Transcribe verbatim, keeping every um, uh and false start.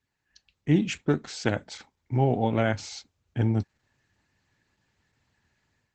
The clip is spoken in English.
Each book set more or less in the